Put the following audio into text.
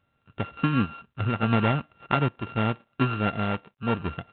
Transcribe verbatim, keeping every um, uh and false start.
تحفيز العملاء على اتخاذ إجراءات مربحة.